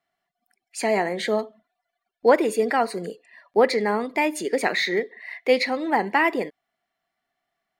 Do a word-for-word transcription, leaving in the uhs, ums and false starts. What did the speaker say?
萧亚文说，我得先告诉你，我只能待几个小时，得乘晚八点。